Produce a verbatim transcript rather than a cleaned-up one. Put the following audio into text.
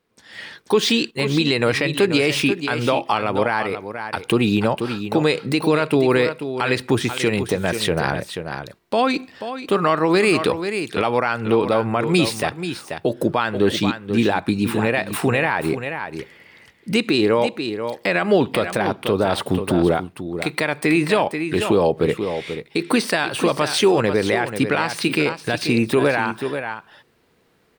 Così nel Così, millenovecentodieci, millenovecentodieci andò a lavorare, a, lavorare a, Torino, a Torino come decoratore, come decoratore all'esposizione internazionale. internazionale. Poi, Poi tornò a Rovereto, tornò a Rovereto lavorando, lavorando da un marmista, da un marmista occupandosi, occupandosi di lapidi funera- funerarie. funerarie. De Pero, De Pero era molto era attratto dalla scultura, scultura che caratterizzò, che caratterizzò le, sue opere, le sue opere e questa e sua passione, passione per le arti plastiche, plastiche la si ritroverà, la si ritroverà